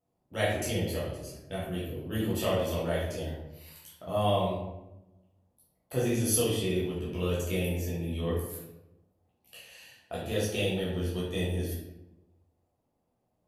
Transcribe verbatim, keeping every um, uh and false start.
racketeering charges, not RICO. RICO charges on racketeering. Um, because he's associated with the Bloods gangs in New York. I guess gang members within his